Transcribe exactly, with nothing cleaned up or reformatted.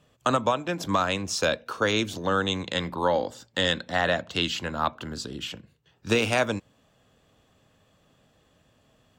An abundance mindset craves learning and growth and adaptation and optimization. They have an